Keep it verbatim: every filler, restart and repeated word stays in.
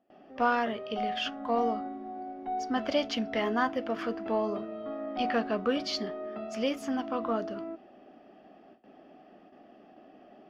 пары или в школу, смотреть чемпионаты по футболу и, как обычно, злиться на погоду.